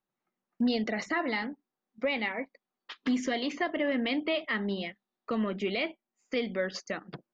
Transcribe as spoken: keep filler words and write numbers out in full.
Mientras hablan, Bernard visualiza brevemente a Mia como Juliet Silverstone.